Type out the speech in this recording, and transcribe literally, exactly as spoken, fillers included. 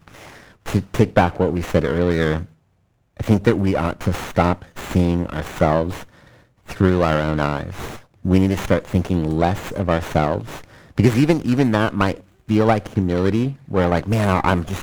to take back what we said earlier, I think that we ought to stop seeing ourselves through our own eyes. We need to start thinking less of ourselves, because even even that might feel like humility, where like, man, I'm just